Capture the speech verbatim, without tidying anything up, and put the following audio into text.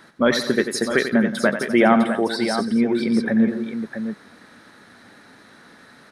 Most of its equipment went to the armed forces of newly independent